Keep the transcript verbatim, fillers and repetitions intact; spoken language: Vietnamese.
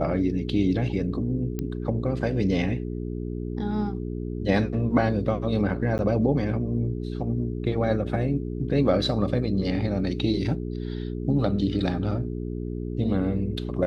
vợ gì này kia gì đó thì anh cũng không có phải về nhà ấy. Ờ. Nhà anh ba người con nhưng mà thật ra là ba bố mẹ không không kêu ai là phải lấy vợ xong là phải về nhà hay là này kia gì hết, muốn làm gì thì làm thôi. Nhưng Ừ. mà hoặc là